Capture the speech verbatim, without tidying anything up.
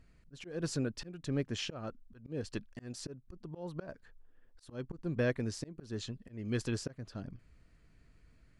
Mister Edison attempted to make the shot, but missed it and said, "Put the balls back." So I put them back in the same position, and he missed it a second time.